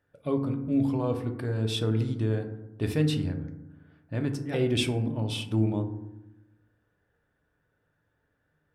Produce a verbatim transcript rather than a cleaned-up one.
ook een ongelooflijk uh, solide defensie hebben. Hè, met ja. Ederson als doelman.